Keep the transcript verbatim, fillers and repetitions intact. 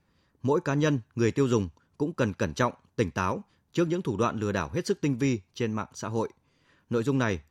Mỗi cá nhân, người tiêu dùng cũng cần cẩn trọng, tỉnh táo trước những thủ đoạn lừa đảo hết sức tinh vi trên mạng xã hội. Nội dung này